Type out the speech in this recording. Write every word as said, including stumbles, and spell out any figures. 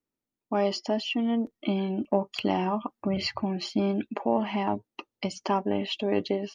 While stationed in Eau Claire, Wisconsin, Paul helped establish Regis.